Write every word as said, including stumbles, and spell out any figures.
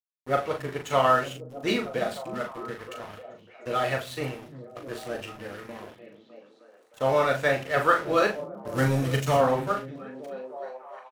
replica guitars, the best replica guitar that I have seen of this legendary model. So I want to thank Everett Wood for bringing the guitar over.